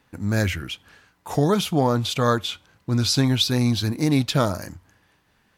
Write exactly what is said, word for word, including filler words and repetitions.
measures. Chorus one starts when the singer sings in any time.